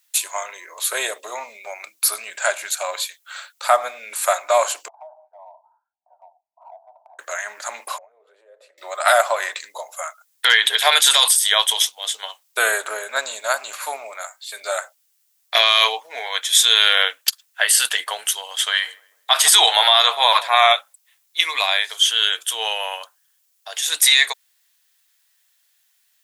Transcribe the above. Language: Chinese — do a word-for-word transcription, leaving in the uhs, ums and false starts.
喜欢旅游，所以也不用我们子女太去操心，他们反倒是不太需要这种，因为他们朋友这些也挺多的，爱好也挺广泛的。对对，他们知道自己要做什么，是吗？对对，那你呢？你父母呢？现在？呃，我父母就是还是得工作，所以啊，其实我妈妈的话，她一路来都是做啊，就是接工。